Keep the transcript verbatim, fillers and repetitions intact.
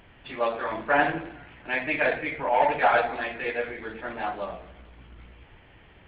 She loved her own friends, and I think I speak for all the guys when I say that we return that love.